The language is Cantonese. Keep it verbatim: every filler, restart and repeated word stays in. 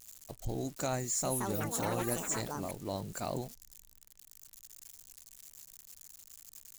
普街收養咗一隻流浪狗。